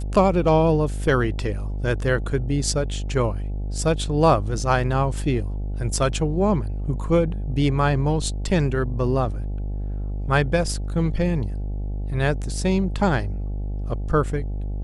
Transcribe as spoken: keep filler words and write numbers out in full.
thought it all a fairy tale, that there could be such joy, such love as I now feel, and such a woman who could be my most tender beloved, my best companion, and at the same time a perfect